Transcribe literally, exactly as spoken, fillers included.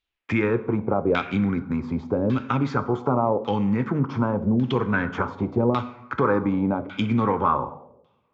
Tie pripravia imunitný systém, aby sa postaral o nefunkčné vnútorné časti tela, ktoré by inak ignoroval.